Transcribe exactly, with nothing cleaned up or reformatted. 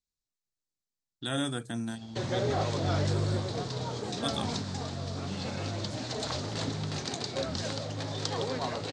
لا لا، ده كان اه طبعا.